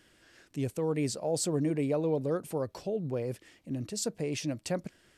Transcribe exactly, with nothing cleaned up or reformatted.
The authorities also renewed a yellow alert for a cold wave in anticipation of temperatures.